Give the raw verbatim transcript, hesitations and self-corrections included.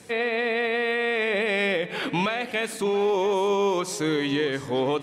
महसूस ये हो